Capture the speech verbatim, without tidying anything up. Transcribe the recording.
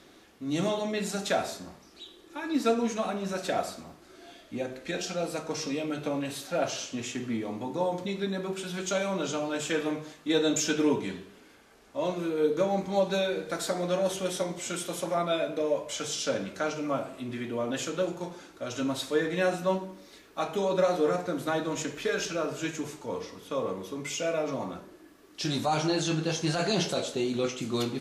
Nie mogą mieć za ciasno. Ani za luźno, ani za ciasno. Jak pierwszy raz zakoszujemy, to one strasznie się biją, bo gołąb nigdy nie był przyzwyczajony, że one siedzą jeden przy drugim. On, gołąb młody, tak samo dorosłe, są przystosowane do przestrzeni. Każdy ma indywidualne siodełko, każdy ma swoje gniazdo, a tu od razu raptem znajdą się pierwszy raz w życiu w koszu. Co robią? Są przerażone. Czyli ważne jest, żeby też nie zagęszczać tej ilości gołębi.